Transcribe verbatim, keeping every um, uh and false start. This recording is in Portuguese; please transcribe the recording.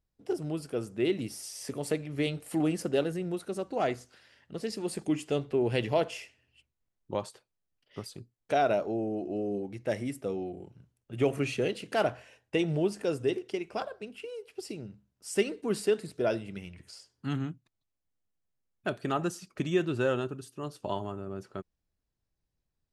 muitas músicas deles, você consegue ver a influência delas em músicas atuais. Eu não sei se você curte tanto Red Hot. Gosto. Assim. Cara, o, o guitarrista, o John Frusciante, cara, tem músicas dele que ele claramente, tipo assim, cem por cento inspirado em Jimi Hendrix. Uhum. É, porque nada se cria do zero, né? Tudo se transforma, né? Basicamente.